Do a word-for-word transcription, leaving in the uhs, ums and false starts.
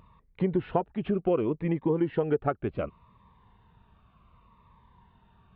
কিন্তু সবকিছুর পরেও তিনি কোহলির সঙ্গে থাকতে চান।